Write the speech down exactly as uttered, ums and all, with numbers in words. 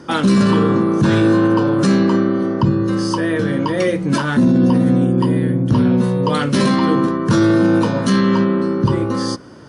One, two, three, four, six, seven, eight, nine, ten, eleven, twelve, one, two.